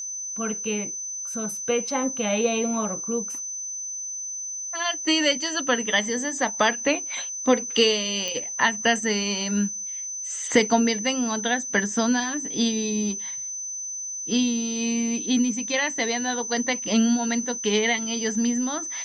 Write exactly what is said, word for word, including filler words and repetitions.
porque sospechan que ahí hay un Horcrux. Ah, sí, de hecho es súper graciosa esa parte porque hasta se, se convierten en otras personas y, y, y ni siquiera se habían dado cuenta que en un momento que eran ellos mismos